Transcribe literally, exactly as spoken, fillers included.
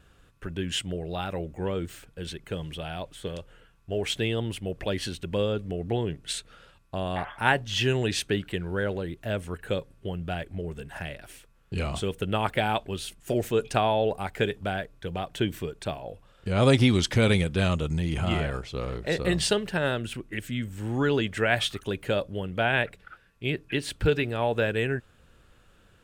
produce more lateral growth as it comes out. So more stems, more places to bud, more blooms. Uh, I generally speaking rarely ever cut one back more than half. Yeah. So if the knockout was four foot tall, I cut it back to about two foot tall. Yeah, I think he was cutting it down to knee high yeah. or so, and, so. And sometimes if you've really drastically cut one back, it, it's putting all that energy